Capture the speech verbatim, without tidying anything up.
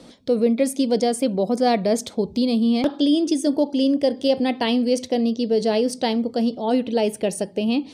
तो विंटर्स की वजह से बहुत ज़्यादा डस्ट होती नहीं है। और क्लीन चीज़ों को क्लीन करके अपना टाइम वेस्ट करने की बजाय उस टाइम को कहीं और यूटिलाइज़ कर सकते हैं।